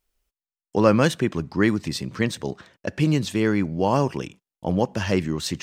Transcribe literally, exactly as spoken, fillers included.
Although most people agree with this in principle, opinions vary wildly on what behavioural situations